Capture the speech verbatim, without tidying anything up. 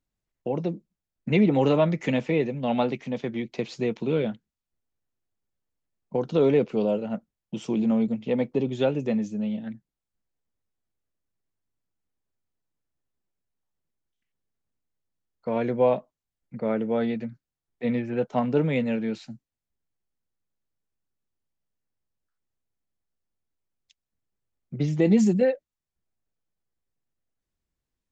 Orada ne bileyim, orada ben bir künefe yedim. Normalde künefe büyük tepside yapılıyor ya. Orada da öyle yapıyorlardı. Ha, usulüne uygun. Yemekleri güzeldi Denizli'nin yani. Galiba galiba yedim. Denizli'de tandır mı yenir diyorsun? Biz Denizli'de